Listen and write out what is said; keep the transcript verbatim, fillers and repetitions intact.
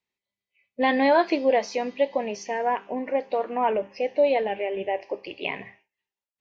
La nueva figuración preconizaba un retorno al objeto y a la realidad cotidiana.